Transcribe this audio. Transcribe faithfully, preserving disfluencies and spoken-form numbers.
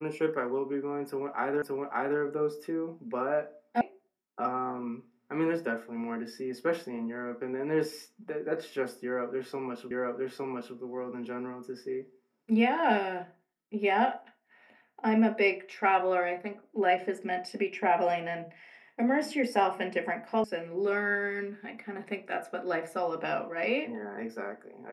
the trip, I will be going to one, either to one, either of those two. But um, I mean, there's definitely more to see, especially in Europe. And then there's th- that's just Europe. There's so much of Europe. There's so much of the world in general to see. Yeah, yeah. I'm a big traveler. I think life is meant to be traveling and immerse yourself in different cultures and learn. I kind of think that's what life's all about, right? Yeah, exactly.